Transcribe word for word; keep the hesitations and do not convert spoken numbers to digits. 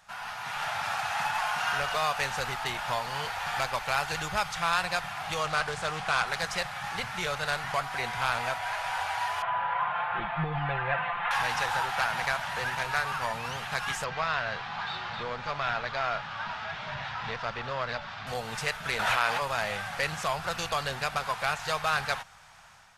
แล้วก็เป็นสถิติของบางกอกกราสโดยดูภาพช้านะครับโยนมาโดยซารุตะแล้วก็เช็ดนิดเดียวเท่านั้นบอลเปลี่ยนทางครับอีกมุมหนึ่งครับไม่ใช่ซารุตะนะครับเป็นทางด้านของทากิซาวะโยนเข้ามาแล้วก็เดฟาเบโน่นะครับมงเช็ดเปลี่ยนทางเข้าไปเป็นสองประตูต่อหนึ่งครับบางกอกกราสเจ้าบ้านครับ